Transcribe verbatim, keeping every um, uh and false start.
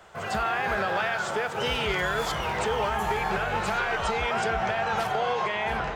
Time in the last fifty years, two unbeaten untied teams have met in a bowl game.